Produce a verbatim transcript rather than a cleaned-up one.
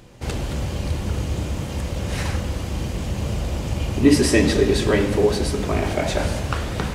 This essentially just reinforces the plantar fascia.